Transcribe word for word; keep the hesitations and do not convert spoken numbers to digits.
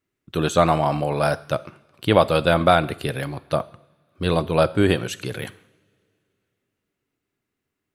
tuli sanomaan mulle, että kiva toi teidän bändikirja, mutta milloin tulee pyhimyskirja?